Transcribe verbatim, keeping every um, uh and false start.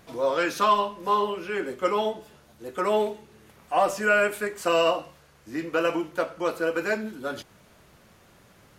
Boire et sans manger les colons, les colons, assis la flexa, zimbalabou tap bois à la beden,